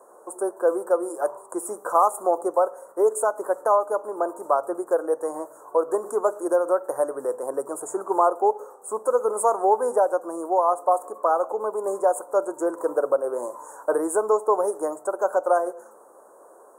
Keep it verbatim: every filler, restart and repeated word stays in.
दोस्तों कभी कभी किसी खास मौके पर एक साथ इकट्ठा होकर अपनी मन की बातें भी कर लेते हैं और दिन के वक्त इधर उधर टहल भी लेते हैं, लेकिन सुशील कुमार को सूत्रों के अनुसार वो भी इजाज़त नहीं, वो आसपास की पार्कों में भी नहीं जा सकता जो जेल के अंदर बने हुए हैं। रीज़न दोस्तों वही गैंगस्टर का खतरा है।